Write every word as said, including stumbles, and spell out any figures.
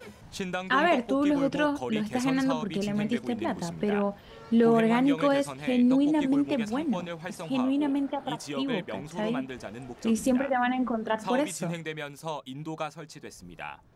A ver, tú los otros lo estás ganando porque le metiste plata, pero lo orgánico es genuinamente bueno, es genuinamente atractivo, ¿sabes? Y siempre te van a encontrar por eso.